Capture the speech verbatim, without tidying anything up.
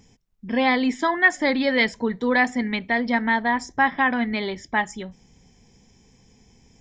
Realizó una serie de esculturas en metal llamadas "Pájaro en el espacio".